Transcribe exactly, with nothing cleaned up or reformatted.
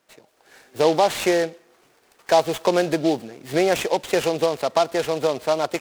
Zauważcie kazus Komendy Głównej. Zmienia się opcja rządząca, partia rządząca natychmiast